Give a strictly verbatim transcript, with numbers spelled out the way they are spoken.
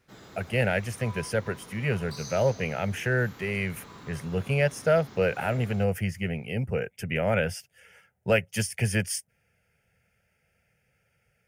Again, I just think the separate studios are developing. I'm sure Dave is looking at stuff, but I don't even know if he's giving input, to be honest. Like, just 'cause it's